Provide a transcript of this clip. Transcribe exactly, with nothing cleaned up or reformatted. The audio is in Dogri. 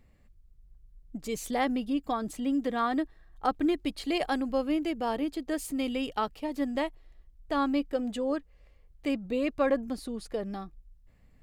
जिसलै मिगी कौंसलिंग दुरान अपने पिछले अनुभवें दे बारे च दस्सने लेई आखेआ जंदा ऐ तां में कमजोर ते बेपड़द मसूस करनां।